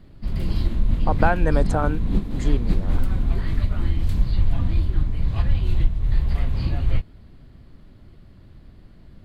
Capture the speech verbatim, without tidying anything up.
Abi ben de metancıyım ya.